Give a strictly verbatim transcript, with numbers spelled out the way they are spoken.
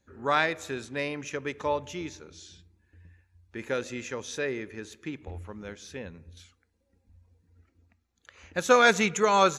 writes, his name shall be called Jesus, because he shall save his people from their sins. And so as he draws